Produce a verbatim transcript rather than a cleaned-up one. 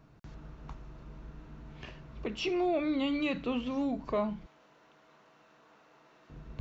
почему у меня нету звука